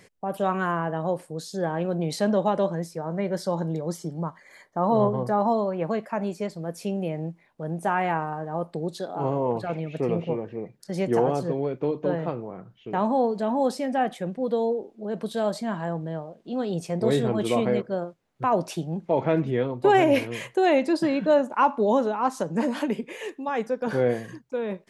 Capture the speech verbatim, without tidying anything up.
化妆啊，然后服饰啊，因为女生的话都很喜欢，那个时候很流行嘛。然后，哦然后也会看一些什么青年文摘啊，然后读者啊，不知哦，道你有没有是的，听过是的，是的，这些有啊，都杂志？会都都对，看过呀，是的，然后，然后现在全部都，我也不知道现在还有没有，因为以前都我也是会去想知道还有那个报亭，报刊亭，报刊对 亭，对，就是一个阿伯或者阿婶在那里卖这个，对，对，